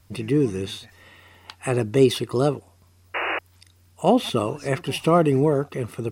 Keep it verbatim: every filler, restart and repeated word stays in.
to do this at a basic level. Also, after starting work and for the